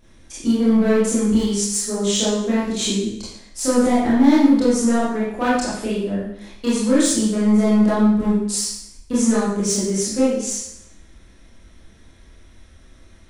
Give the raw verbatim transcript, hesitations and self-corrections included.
Even birds and beasts will show gratitude, so that a man who does not requite a favor is worse even than dumb brutes. Is not this a disgrace?